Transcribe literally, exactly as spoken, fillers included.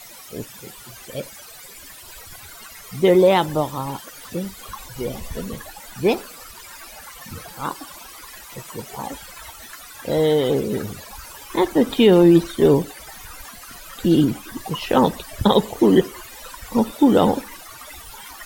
de l'herbe rase verte, verte, rase, euh, un petit ruisseau qui chante en coulant, en coulant,